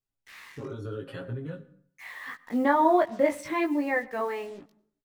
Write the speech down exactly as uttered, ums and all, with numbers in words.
So is it a cabin again? No, this time we are going